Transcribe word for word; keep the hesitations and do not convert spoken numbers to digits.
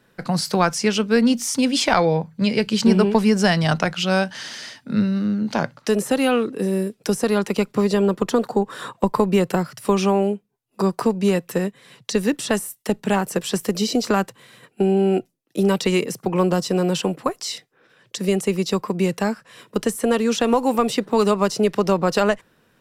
taką sytuację, żeby nic nie wisiało, nie, jakieś mhm. niedopowiedzenia, także mm, tak. Ten serial, to serial, tak jak powiedziałam na początku, o kobietach, tworzą go kobiety. Czy wy przez tę pracę, przez te dziesięć lat mm, inaczej spoglądacie na naszą płeć? Czy więcej wiecie o kobietach? Bo te scenariusze mogą wam się podobać, nie podobać, ale